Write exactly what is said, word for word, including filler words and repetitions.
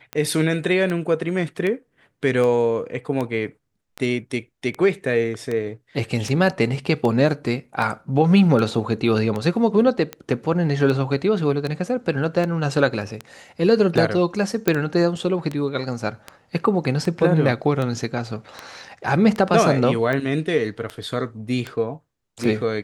Es una entrega en un cuatrimestre, pero es como que te, te, te cuesta ese... Es que encima tenés que ponerte a vos mismo los objetivos, digamos. Es como que uno te, te ponen ellos los objetivos y vos lo tenés que hacer, pero no te dan una sola clase. El otro te da Claro, todo clase, pero no te da un solo objetivo que alcanzar. Es como que no se ponen de claro. acuerdo en ese caso. A mí me está No, pasando. igualmente el profesor dijo, Sí. dijo